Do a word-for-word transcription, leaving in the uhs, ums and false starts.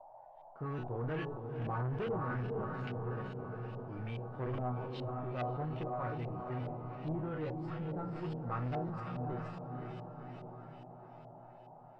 그 돈을 만들어낸 것은 이미 코로나십구가 본격화되기 전 일월에 상당 부분 망가진 상태에 있습니다.